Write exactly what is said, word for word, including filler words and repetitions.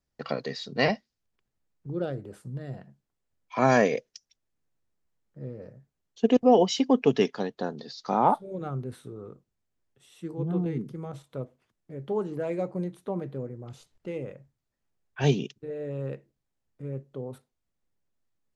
だからですね。ぐらいですね。はい。ええ。それはお仕事で行かれたんですか？そうなんです。仕事で行うん。きました。え、当時大学に勤めておりまして、はい。で、えっと、